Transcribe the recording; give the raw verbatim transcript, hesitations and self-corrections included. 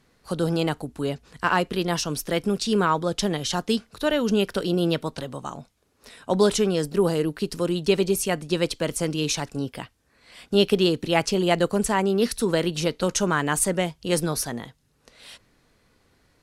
Chodoch nenakupuje a aj pri našom stretnutí má oblečené šaty, ktoré už niekto iný nepotreboval. Oblečenie z druhej ruky tvorí deväťdesiatdeväť percent jej šatníka. Niekedy jej priatelia dokonca ani nechcú veriť, že to, čo má na sebe, je znosené.